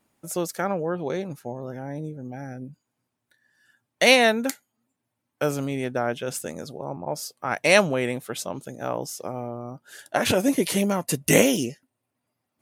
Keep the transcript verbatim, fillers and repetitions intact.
So it's kind of worth waiting for. Like, I ain't even mad. And as a Media Digest thing as well, I'm also I am waiting for something else. Uh, actually, I think it came out today.